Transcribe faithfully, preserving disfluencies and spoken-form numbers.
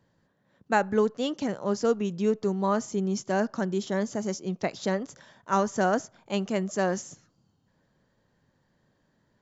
But bloating can also be due to more sinister conditions such as infections ulcers and cancers